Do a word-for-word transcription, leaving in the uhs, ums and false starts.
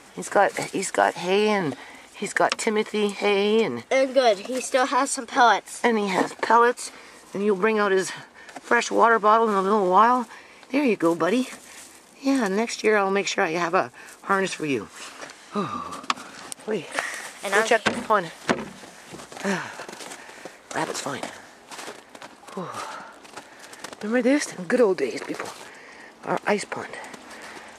He's got he's got hay and he's got Timothy hay and and good. He still has some pellets. And he has pellets. And you'll bring out his fresh water bottle in a little while. There you go, buddy. Yeah, next year I'll make sure I have a harness for you. Oh, wait. And go I'm check the pond. Rabbit's fine. Oh. Remember this? In good old days, people. Our ice pond.